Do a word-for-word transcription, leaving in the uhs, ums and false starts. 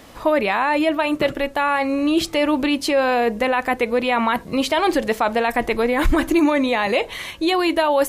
Horia, el va interpreta niște rubrici de la categoria, niște anunțuri de fapt de la categoria matrimoniale. Eu îi dau o